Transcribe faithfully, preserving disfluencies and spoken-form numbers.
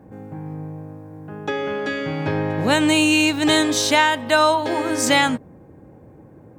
When the evening shadows and